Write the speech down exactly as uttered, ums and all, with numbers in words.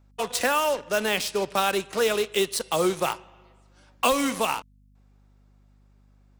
I'll tell the National Party clearly it's over. Over.